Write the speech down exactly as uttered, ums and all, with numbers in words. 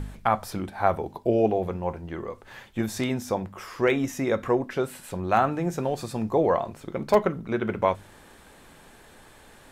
absolute havoc all over Northern Europe. You've seen some crazy approaches, some landings, and also some go-arounds. We're going to talk a little bit about